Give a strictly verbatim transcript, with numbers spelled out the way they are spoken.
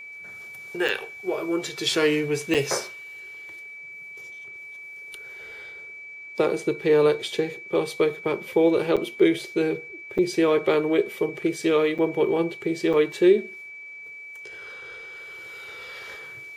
Now, what I wanted to show you was this. That is the P L X chip I spoke about before that helps boost the P C I bandwidth from P C I E one point one to P C I E two.